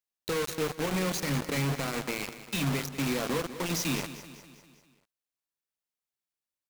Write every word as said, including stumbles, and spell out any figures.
se opone o se enfrenta de investigador policía.